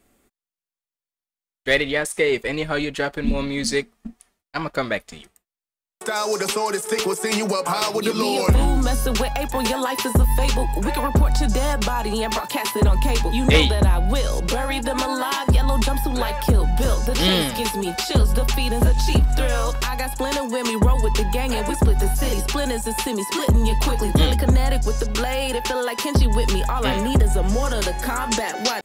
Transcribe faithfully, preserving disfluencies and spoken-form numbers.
Dreaded Yasuke, if anyhow you're dropping more music, I'ma come back to you. Style with a sword is thick, we'll send you up high with the Lord. Messing with April, your life is a fable. We can report your dead body and broadcast it on cable. You know hey. that I will bury them alive. Yellow jumpsuit like Kill Bill. The chase mm. gives me chills. Defeat is a cheap thrill. I got Splinter with me, roll with the gang, and we split the city. Splinters is semi splitting you quickly. Mm. Telekinetic with the blade. It feel like Kenshi with me. All mm. I need is a mortar to combat. What?